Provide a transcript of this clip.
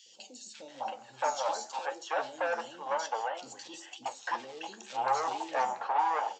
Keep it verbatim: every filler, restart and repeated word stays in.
Just fine. Someone who has just started to learn the language can speak slowly and clearly.